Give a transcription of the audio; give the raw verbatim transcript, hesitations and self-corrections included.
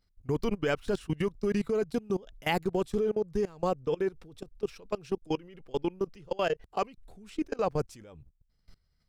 নতুন ব্যবসার সুযোগ তৈরি করার জন্য এক বছরের মধ্যে আমার দলের পঁচাত্তর শতাংশ কর্মীর পদোন্নতি হওয়ায় আমি খুশিতে লাফাচ্ছিলাম।